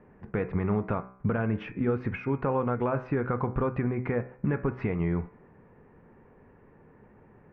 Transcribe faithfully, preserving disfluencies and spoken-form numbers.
Pet minuta. Branić Josip Šutalo naglasio je kako protivnike ne podcjenjuju.